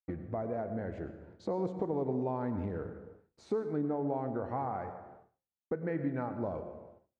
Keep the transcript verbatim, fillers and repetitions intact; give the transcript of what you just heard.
by that measure. So let's put a little line here. Certainly no longer high, but maybe not low.